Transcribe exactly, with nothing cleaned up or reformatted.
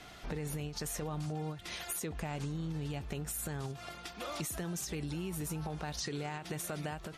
Presente seu amor, seu carinho e atenção. Estamos felizes em compartilhar dessa data